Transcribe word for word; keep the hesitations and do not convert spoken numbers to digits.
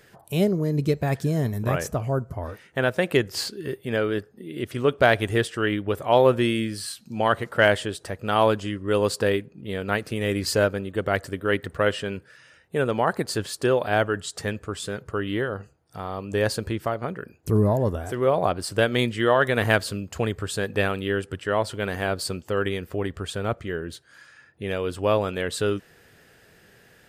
and when to get back in. And that's right. the hard part. And I think it's, you know, it, if you look back at history with all of these market crashes, technology, real estate, you know, nineteen eighty-seven, you go back to the Great Depression, you know, the markets have still averaged ten percent per year. Um, the S and P five hundred. Through all of that. Through all of it. So that means you are going to have some twenty percent down years, but you're also going to have some thirty and forty percent up years, you know, as well in there. So